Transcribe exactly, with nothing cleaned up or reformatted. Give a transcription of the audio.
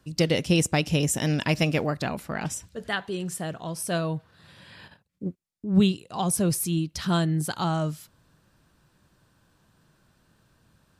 did it case by case, and I think it worked out for us. But that being said, also, we also see tons of